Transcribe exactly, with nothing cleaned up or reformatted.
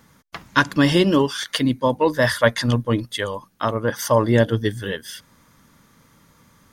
Ac mae hyn oll cyn i bobl ddechrau canolbwyntio ar yr etholiad o ddifrif.